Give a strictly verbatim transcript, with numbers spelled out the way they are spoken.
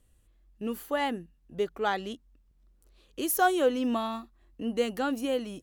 Nous frères, be kloali. Ils sont yoli ma, n'den ganvieli.